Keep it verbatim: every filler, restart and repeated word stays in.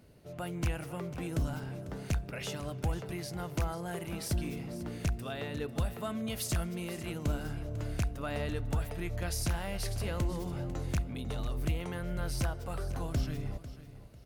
По нервам била, прощала боль, признавала риски. Твоя любовь во мне все мирила. Твоя любовь, прикасаясь к телу, меняла время на запах кожи.